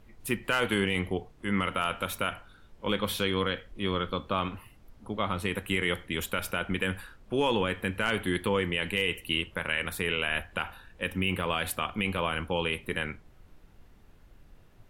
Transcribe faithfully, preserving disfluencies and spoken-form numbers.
sitten täytyy niinku ymmärtää, että tästä, oliko se juuri, juuri tota, kukahan siitä kirjoitti just tästä, että miten puolueiden täytyy toimia gatekeepereina sille, että, että minkälaista, minkälainen poliittinen